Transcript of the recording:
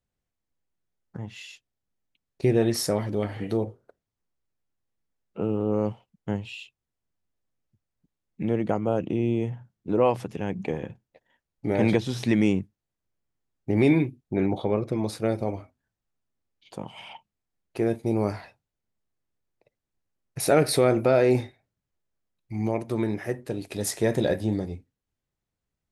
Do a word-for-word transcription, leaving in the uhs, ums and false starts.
ماشي. كده لسه واحد واحد دور. آه ماشي. نرجع بقى لإيه، لرأفت الهجان. كان ماشي. جاسوس لمين؟ لمين؟ للمخابرات المصرية طبعا. صح. كده اتنين واحد. أسألك سؤال بقى إيه، برضه من حتة الكلاسيكيات القديمة دي.